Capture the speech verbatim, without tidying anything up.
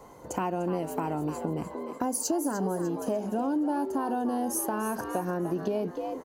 ترانه فرا میخونه. از چه زمانی تهران و ترانه سخت به همدیگه